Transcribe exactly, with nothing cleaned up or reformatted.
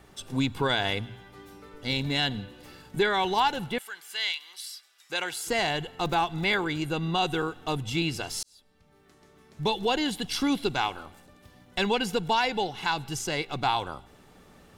we pray. Amen. There are a lot of different things that are said about Mary, the mother of Jesus. But what is the truth about her? And what does the Bible have to say about her?